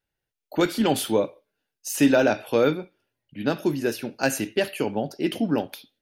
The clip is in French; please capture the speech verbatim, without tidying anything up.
Quoi qu'il en soit, c'est là la preuve d'une improvisation assez perturbante et troublante.